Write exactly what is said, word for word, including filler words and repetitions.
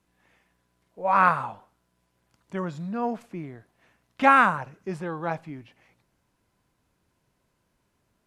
Wow. There was no fear. God is their refuge.